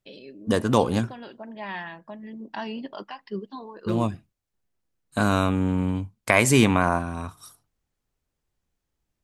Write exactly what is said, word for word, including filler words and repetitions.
để tớ đổi nhá. Con lợn, con gà, con ấy nữa các thứ thôi. Đúng Ừ. rồi. Ờm, cái gì mà